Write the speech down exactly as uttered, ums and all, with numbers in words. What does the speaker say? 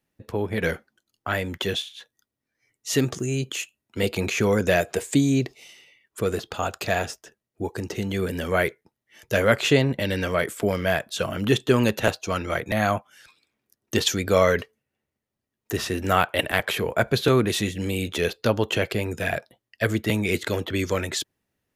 pull hitter. I'm just simply ch- making sure that the feed for this podcast will continue in the right direction and in the right format. So I'm just doing a test run right now. Disregard. This is not an actual episode. This is me just double checking that everything is going to be running